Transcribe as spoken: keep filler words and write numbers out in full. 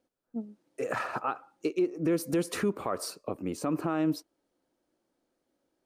Mm. it, I, it, there's there's two parts of me. Sometimes